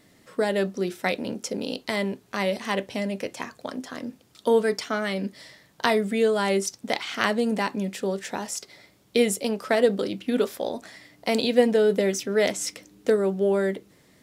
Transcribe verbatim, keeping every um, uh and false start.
incredibly frightening to me, and I had a panic attack one time. Over time, I realized that having that mutual trust is incredibly beautiful, and even though there's risk, the reward